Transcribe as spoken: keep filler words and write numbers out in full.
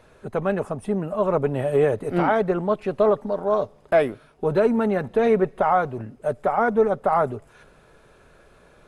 ثمانية وخمسين من اغرب النهائيات، اتعادل ماتش ثلاث مرات. ايوه ودايما ينتهي بالتعادل، التعادل التعادل.